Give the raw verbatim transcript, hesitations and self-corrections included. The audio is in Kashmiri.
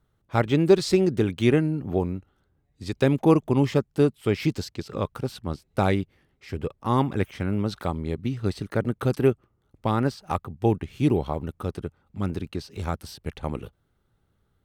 ہرجندر سنگھ دلگیرن ووٚن زِ تٔمۍ کوٚر کنۄہ شیتھ تہٕ ژُشیٖتھ کِس ٲخرس منٛز طے شُدٕ عام اِلیکشنَن منٛز کامیٲبی حٲصِل کرنہٕ خٲطرٕ پانَس اکھ بوٚڑ ہیرو ہاونہٕ خٲطرٕ مٔنٛدرِ کِس احاطس پٮ۪ٹھ حملہٕ۔